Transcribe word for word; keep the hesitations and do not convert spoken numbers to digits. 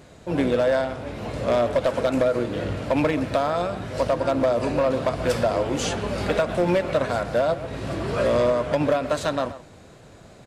Di wilayah uh, Kota Pekanbaru ini, pemerintah Kota Pekanbaru melalui Pak Firdaus, kita komit terhadap uh, pemberantasan narkoba.